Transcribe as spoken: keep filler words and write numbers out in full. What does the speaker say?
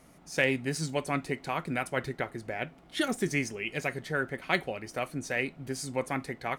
say this is what's on TikTok and that's why TikTok is bad, just as easily as I could cherry pick high quality stuff and say this is what's on TikTok